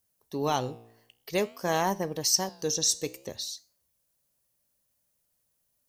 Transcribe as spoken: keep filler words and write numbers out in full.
actual creu que ha d'abraçar dos aspectes.